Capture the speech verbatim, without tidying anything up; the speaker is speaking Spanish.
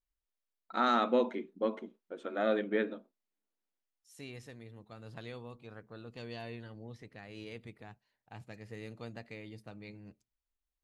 Ah, Bucky, Bucky, el soldado de invierno. Sí, ese mismo, cuando salió Bucky, recuerdo que había ahí una música ahí épica, hasta que se dieron cuenta que ellos también